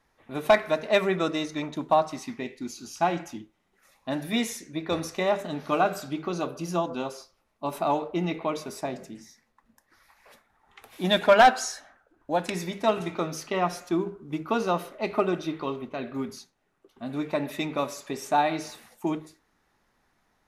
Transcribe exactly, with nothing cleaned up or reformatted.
the fact that everybody is going to participate to society. And this becomes scarce and collapse because of disorders of our unequal societies. In a collapse, what is vital becomes scarce too because of ecological vital goods. And we can think of species, food,